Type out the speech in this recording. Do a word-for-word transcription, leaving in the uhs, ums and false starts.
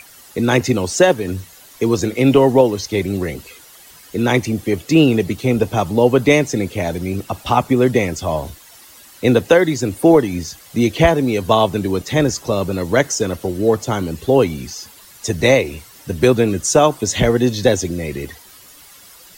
In nineteen oh seven, it was an indoor roller skating rink. In nineteen fifteen, it became the Pavlova Dancing Academy, a popular dance hall. In the thirties and forties, the academy evolved into a tennis club and a rec center for wartime employees. Today, the building itself is heritage designated.